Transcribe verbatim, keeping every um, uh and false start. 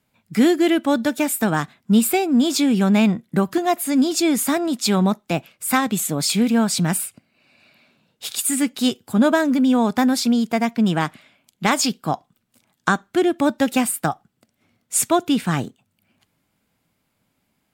Google ポッドキャストはにせんにじゅうよねんろくがつにじゅうさんにちをもってサービスを終了します。引き続きこの番組をお楽しみいただくには、ラジコ、Apple ポッドキャスト、Spotify、